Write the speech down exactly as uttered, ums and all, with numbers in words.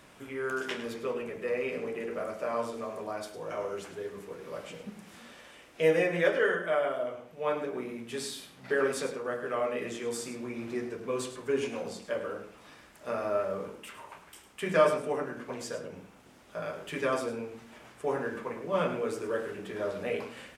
here in this building a day, and we did about a thousand on the last four hours the day before the election. And then the other uh, one that we just barely set the record on is, you'll see we did the most provisionals ever. Uh, two thousand four hundred twenty-seven. Uh, two thousand four hundred twenty-one was the record in two thousand eight.